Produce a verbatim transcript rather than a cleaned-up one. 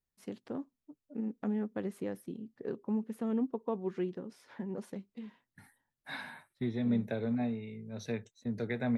¿cierto? Mm, A mí me parecía así, que como que estaban un poco aburridos, no sé. Sí, se Mm, inventaron ahí, no sé, siento que también